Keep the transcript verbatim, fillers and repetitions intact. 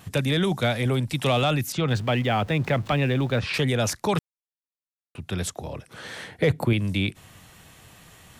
di De Luca e lo intitola La lezione sbagliata. In campagna De Luca sceglie la scorsa tutte le scuole e quindi